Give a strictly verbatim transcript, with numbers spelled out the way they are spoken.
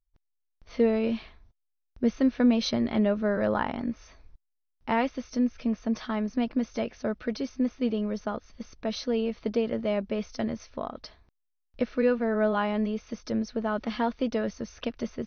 three. Misinformation and over-reliance. A I systems can sometimes make mistakes or produce misleading results, especially if the data they are based on is flawed. If we over-rely on these systems without the healthy dose of skepticism